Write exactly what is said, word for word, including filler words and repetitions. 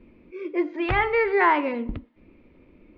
It's the Ender Dragon!